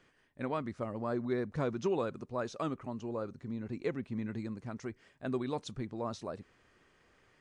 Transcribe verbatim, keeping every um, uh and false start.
And it won't be far away where COVID's all over the place, Omicron's all over the community, every community in the country, and there'll be lots of people isolating.